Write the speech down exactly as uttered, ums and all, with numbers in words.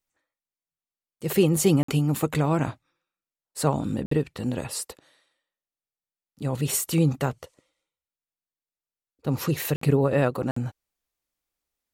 Det finns ingenting att förklara, sa hon med bruten röst. Jag visste ju inte att... De skiffergrå ögonen